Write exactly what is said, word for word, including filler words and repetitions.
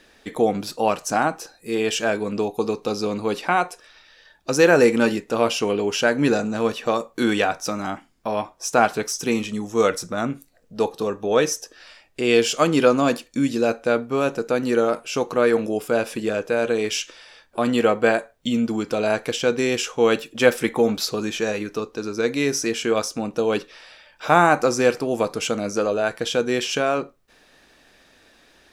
Combs arcát, és elgondolkodott azon, hogy hát azért elég nagy itt a hasonlóság, mi lenne, hogyha ő játszaná a Star Trek Strange New Worlds-ben doktor Boyce-t, és annyira nagy ügy lett ebből, tehát annyira sok rajongó felfigyelt erre, és annyira beindult a lelkesedés, hogy Jeffrey Combshoz is eljutott ez az egész, és ő azt mondta, hogy hát azért óvatosan ezzel a lelkesedéssel.